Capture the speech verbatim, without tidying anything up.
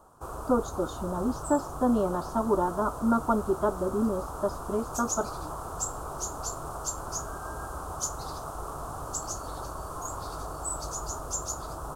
Tots dos finalistes tenien assegurada una quantitat de diners després del partit.